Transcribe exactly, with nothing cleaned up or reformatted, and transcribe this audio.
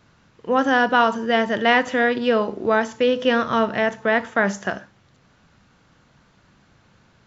What about that letter you were speaking of at breakfast?